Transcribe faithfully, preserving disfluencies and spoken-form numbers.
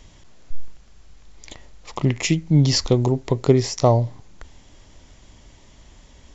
включить диско группа кристалл